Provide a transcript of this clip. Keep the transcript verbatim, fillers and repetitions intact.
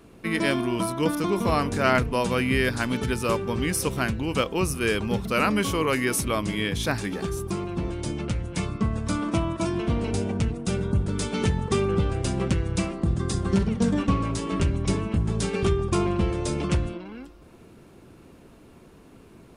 امروز گفتگو خواهم کرد با آقای حمیدرضا قمی، سخنگو و عضو محترم شورای اسلامی شهریه است.